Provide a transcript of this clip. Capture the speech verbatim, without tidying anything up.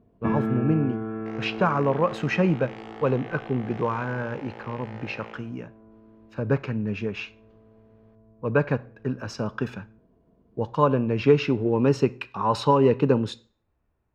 العظم مني واشتعل الرأس شيبة ولم أكن بدعائك رب شقيا. فبكى النجاشي وبكت الأساقفة، وقال النجاشي وهو ماسك عصاية كده